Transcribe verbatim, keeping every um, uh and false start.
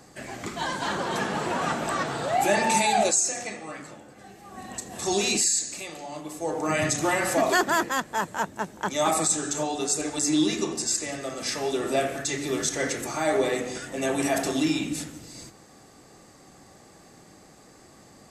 Then came the second wrinkle. Police came along before Brian's grandfather did. The officer told us that it was illegal to stand on the shoulder of that particular stretch of highway and that we'd have to leave.